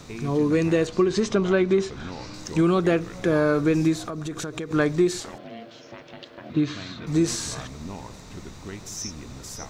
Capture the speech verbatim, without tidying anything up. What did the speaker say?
Now when there's pulley systems like this, you know that uh, when these objects are kept like this, this this the great sea in the south.